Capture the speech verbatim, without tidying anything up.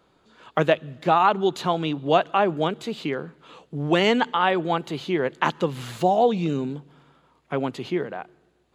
are that God will tell me what I want to hear, when I want to hear it, at the volume I want to hear it at.